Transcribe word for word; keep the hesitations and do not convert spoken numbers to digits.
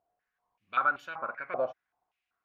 Va avançar per Capadòcia.